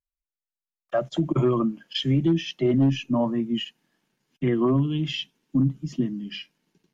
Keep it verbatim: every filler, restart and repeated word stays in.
Dazu gehören Schwedisch, Dänisch, Norwegisch, Färöisch und Isländisch.